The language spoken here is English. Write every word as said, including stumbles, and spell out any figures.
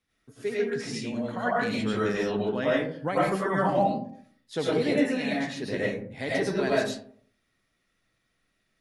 Your favorite casino and card games are available to play right from your home. So get into the action today. Head to the website